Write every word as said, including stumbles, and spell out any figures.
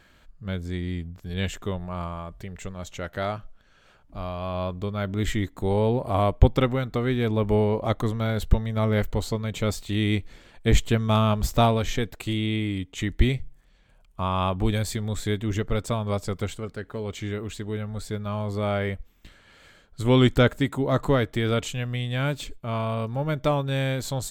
medzi dneškom a tým, čo nás čaká a do najbližších kôl a potrebujem to vidieť, lebo ako sme spomínali aj v poslednej časti, ešte mám stále všetky čipy a budem si musieť, už je predsa len dvadsiate štvrté kolo, čiže už si budem musieť naozaj zvoliť taktiku, ako aj tie začne míňať. A momentálne som